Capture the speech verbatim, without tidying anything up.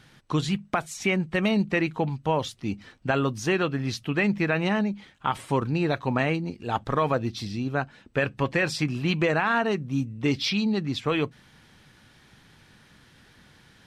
così pazientemente ricomposti dallo zelo degli studenti iraniani a fornire a Khomeini la prova decisiva per potersi liberare di decine di suoi